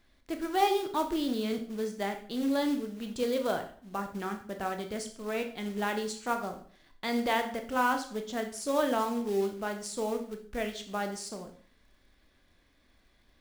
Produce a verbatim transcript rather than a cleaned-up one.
The prevailing opinion was that England would be delivered, but not without a desperate and bloody struggle, and that the class which had so long ruled by the sword would perish by the sword.